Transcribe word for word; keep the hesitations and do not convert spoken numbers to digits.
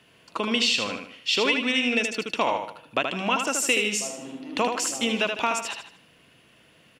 Commission showing willingness to talk, but Master says talks in the past